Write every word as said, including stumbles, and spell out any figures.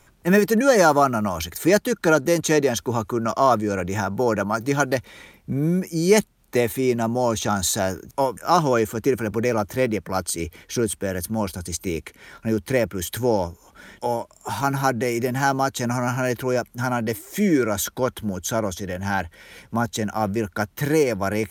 Men vet du, nu är jag av annan åsikt. För jag tycker att den kedjan skulle ha kunnat avgöra de här båda. De hade jättefina målchanser. Och Aho är för tillfället på delad tredje plats i slutspelets målstatistik. Han har gjort tre plus två. Och han hade i den här matchen, han hade, tror jag, han hade fyra skott mot Saros i den här matchen, av vilka tre var